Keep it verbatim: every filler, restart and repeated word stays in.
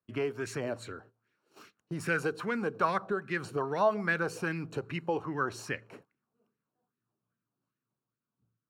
He gave this answer. He says, it's when the doctor gives the wrong medicine to people who are sick.